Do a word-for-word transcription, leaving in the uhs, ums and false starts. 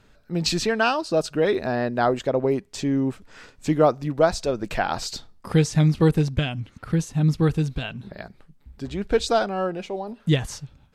I mean, she's here now, so that's great. And now we just got to wait to f- figure out the rest of the cast. Chris Hemsworth is Ben. Chris Hemsworth is Ben. Man, did you pitch that in our initial one? Yes.